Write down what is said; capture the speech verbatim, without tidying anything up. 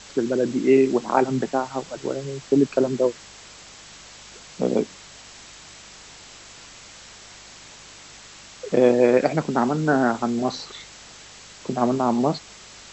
اصل البلد دي ايه والعالم بتاعها والوان وكل الكلام دوت. آه، آه، احنا كنا عملنا عن مصر كنا عملنا عن مصر